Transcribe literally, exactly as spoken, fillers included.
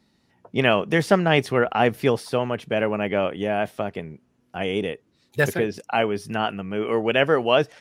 you know, there's some nights where I feel so much better when I go, yeah, I fucking, I ate it. That's because right. I was not in the mood or whatever it was.